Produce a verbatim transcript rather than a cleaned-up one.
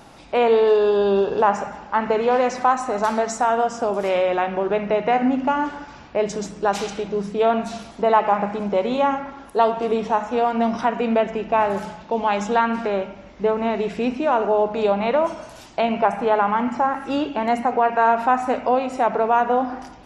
El, las anteriores fases han versado sobre la envolvente térmica, el, la sustitución de la carpintería, la utilización de un jardín vertical como aislante de un edificio, algo pionero en Castilla-La Mancha, y en esta cuarta fase hoy se ha aprobado